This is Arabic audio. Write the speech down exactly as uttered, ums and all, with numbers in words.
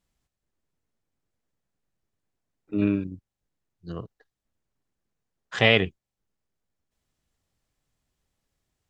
امم خالد.